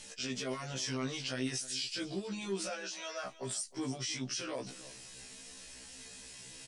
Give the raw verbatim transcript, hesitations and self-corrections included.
że działalność rolnicza jest szczególnie uzależniona od wpływu sił przyrody.